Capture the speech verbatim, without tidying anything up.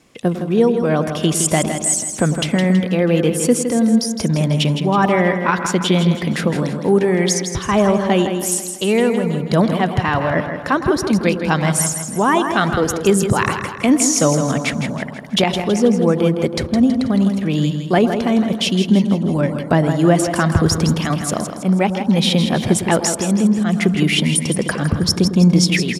of real-world case studies, from turned aerated systems to managing water, oxygen, controlling odors, pile heights, air when you don't have power, composting great pumice, why compost is black, and so much more. Jeff was awarded the twenty twenty-three Lifetime Achievement Award by the U S Composting Council in recognition of his outstanding contributions to the composting industry